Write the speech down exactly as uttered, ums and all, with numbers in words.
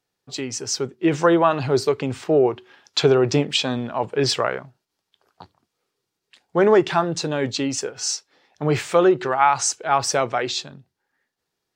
Jesus with everyone who is looking forward to the redemption of Israel. When we come to know Jesus and we fully grasp our salvation,